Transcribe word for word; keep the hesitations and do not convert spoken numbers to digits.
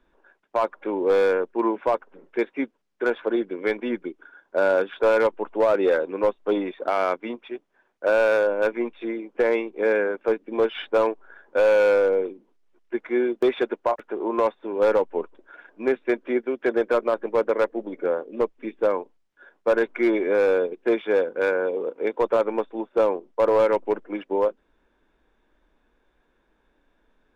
de facto, uh, por o facto de ter sido transferido, vendido a gestão aeroportuária no nosso país à Vinci, uh, a Vinci tem uh, feito uma gestão uh, de que deixa de parte o nosso aeroporto. Nesse sentido, tendo entrado na Assembleia da República uma petição para que uh, seja uh, encontrada uma solução para o aeroporto de Lisboa,